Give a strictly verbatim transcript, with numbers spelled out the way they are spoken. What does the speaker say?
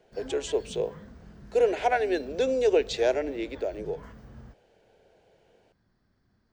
어쩔 수 없어. 그런 하나님의 능력을 제한하는 얘기도 아니고